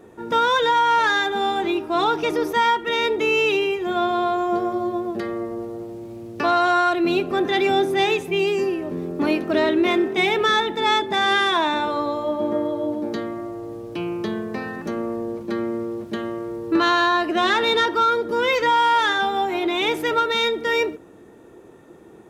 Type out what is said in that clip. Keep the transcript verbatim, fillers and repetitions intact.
Tolado dijo Jesús aprendido, por mi contrario seis días muy cruelmente maltratado. Magdalena con cuidado en ese momento